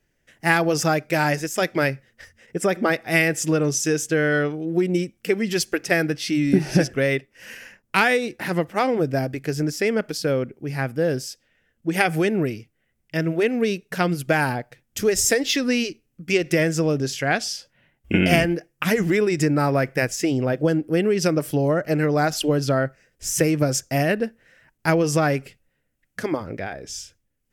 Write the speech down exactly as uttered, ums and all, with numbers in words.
Al was like, guys, it's like my it's like my aunt's little sister. We need can we just pretend that she, she's great? I have a problem with that because in the same episode we have this, we have Winry, and Winry comes back to essentially be a damsel in distress. Mm. And I really did not like that scene. Like when Winry's on the floor and her last words are, "Save us, Ed," I was like, come on, guys.